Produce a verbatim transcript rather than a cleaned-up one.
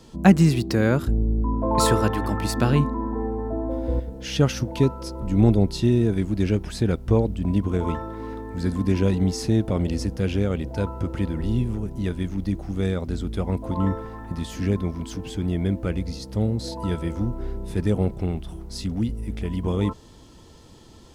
à dix-huit heures sur Radio Campus Paris. Chère chouquette du monde entier, avez-vous déjà poussé la porte d'une librairie ? Vous êtes-vous déjà immiscé parmi les étagères et les tables peuplées de livres ? Y avez-vous découvert des auteurs inconnus et des sujets dont vous ne soupçonniez même pas l'existence ? Y avez-vous fait des rencontres ? Si oui, et que la librairie